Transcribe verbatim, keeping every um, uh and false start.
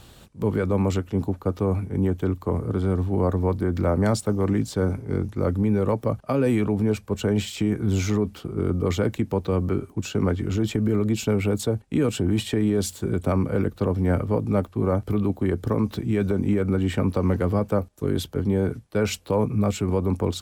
bo wiadomo, że Klinkówka to nie tylko rezerwuar wody dla miasta Gorlice, dla gminy Ropa, ale i również po części zrzut do rzeki po to, aby utrzymać życie biologiczne w rzece i oczywiście jest tam elektrownia wodna, która produkuje prąd jeden i jedna dziesiąta megawata. To jest pewnie też to, na czym Wodom Polskim